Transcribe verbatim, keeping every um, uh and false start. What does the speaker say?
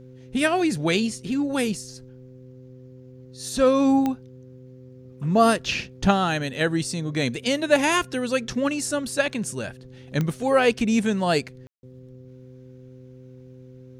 He always wastes, he wastes so much time in every single game. The end of the half, there was like twenty some seconds left. And before I could even like